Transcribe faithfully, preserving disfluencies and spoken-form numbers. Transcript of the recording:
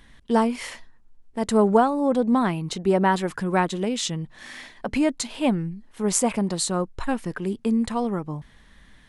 Life, that to a well-ordered mind should be a matter of congratulation, appeared to him, for a second or so, perfectly intolerable.